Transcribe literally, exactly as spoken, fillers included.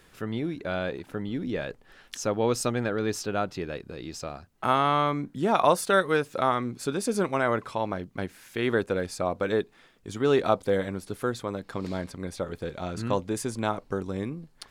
from you uh, from you yet. So what was something that really stood out to you that, that you saw? Um, yeah, I'll start with, um, so this isn't one I would call my, my favorite that I saw, but it is really up there, and it was the first one that come to mind, so I'm going to start with it. Uh, it's mm-hmm. called This Is Not Berlin.